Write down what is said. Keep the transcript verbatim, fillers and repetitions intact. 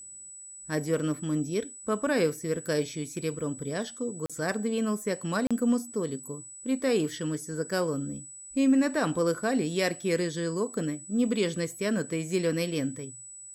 Одернув мундир, поправив сверкающую серебром пряжку, гусар двинулся к маленькому столику, притаившемуся за колонной. Именно там полыхали яркие рыжие локоны, небрежно стянутые зеленой лентой.